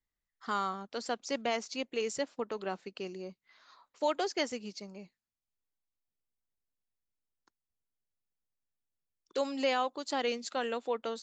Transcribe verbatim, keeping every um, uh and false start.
हाँ, तो सबसे बेस्ट ये प्लेस है फोटोग्राफी के लिए। फोटोज कैसे खींचेंगे? तुम ले आओ, कुछ अरेंज कर लो फोटोज।